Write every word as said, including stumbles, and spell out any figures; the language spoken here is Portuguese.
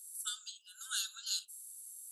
Família não é mulher.